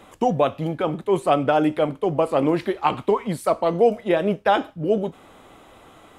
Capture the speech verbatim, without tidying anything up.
Кто ботинком, кто сандаликом, кто босоножкой, а кто и сапогом, и они так могут